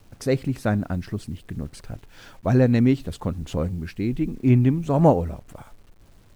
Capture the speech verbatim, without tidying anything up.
tatsächlich seinen Anschluss nicht genutzt hat, weil er nämlich, das konnten Zeugen bestätigen, in dem Sommerurlaub war.